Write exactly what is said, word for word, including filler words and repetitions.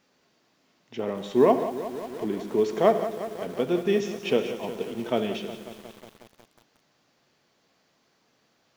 Jalan Surau, Police Coast Guard, and Baptist Church of the Incarnation.